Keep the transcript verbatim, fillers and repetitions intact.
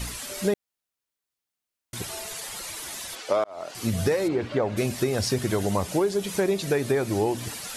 A ideia que alguém tem acerca de alguma coisa é diferente da ideia do outro.